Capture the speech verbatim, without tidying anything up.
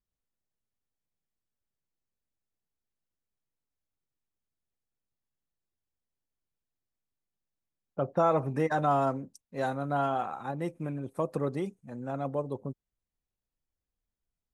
طب تعرف دي انا، يعني انا عانيت من الفترة دي ان انا برضو كنت